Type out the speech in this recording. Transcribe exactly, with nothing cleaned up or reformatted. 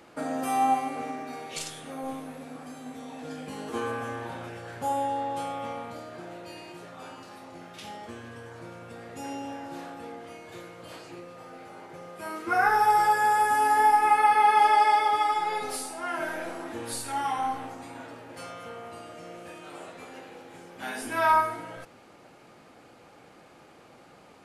As long